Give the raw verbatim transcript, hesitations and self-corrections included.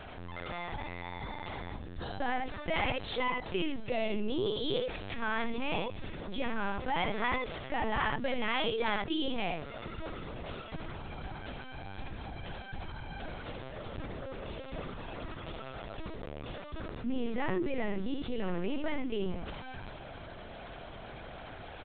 परीक्षा की गर्मी एक स्थान है जहाँ पर हस्तकला बनाई जाती है। रंग बिरंगी खिलौने बनते हैं।